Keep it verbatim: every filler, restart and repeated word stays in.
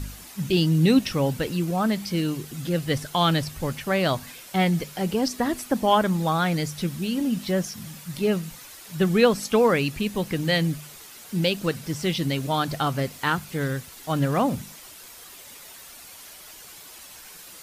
being neutral, but you wanted to give this honest portrayal. And I guess that's the bottom line, is to really just give the real story. People can then make what decision they want of it after on their own.